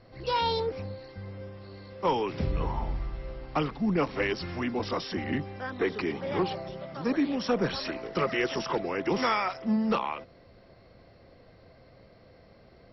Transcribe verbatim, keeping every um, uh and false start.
James. Oh, no. ¿Alguna vez fuimos así? ¿Pequeños? Debimos haber sido traviesos como ellos. Ah, no.